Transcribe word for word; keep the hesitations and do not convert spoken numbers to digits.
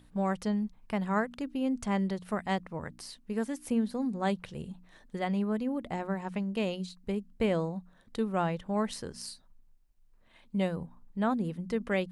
Morton can hardly be intended for Edwards, because it seems unlikely that anybody would ever have engaged Big Bill to ride horses. No, not even to break